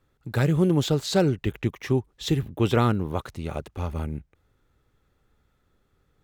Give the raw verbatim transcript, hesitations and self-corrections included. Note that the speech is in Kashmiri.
گھرِ ہُند مُسلسل ٹِک ٹِک چھُ صرف گُزران وقت یاد پاوان۔